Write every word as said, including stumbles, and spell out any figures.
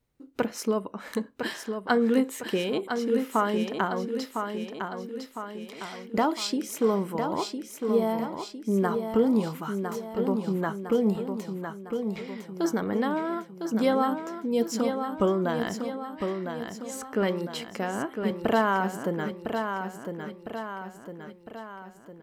Prslovo. Prslovo. Anglicky, anglicky find out, find out, find out. Další slovo, další slovo je naplňovat, naplňovat, naplnit, naplnit. To znamená, to znamená dělat něco dělat plné, něco plné. Sklenička je prázdná, prázdná, prázdná, prázdná.